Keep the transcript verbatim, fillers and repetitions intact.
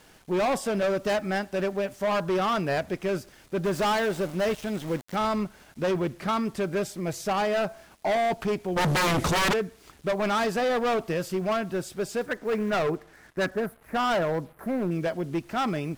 We also know that that meant that it went far beyond that, because the desires of nations would come. They would come to this Messiah. All people would be included. But when Isaiah wrote this, he wanted to specifically note that this child king that would be coming